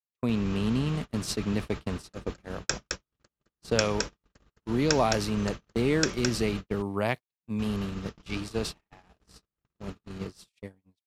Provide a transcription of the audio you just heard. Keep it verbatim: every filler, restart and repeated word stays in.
between meaning and significance of a parable. So realizing that there is a direct meaning that Jesus has when he is sharing his